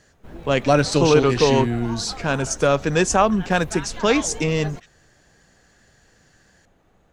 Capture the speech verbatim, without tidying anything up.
like a lot of social political issues kind of stuff. And this album kind of takes place in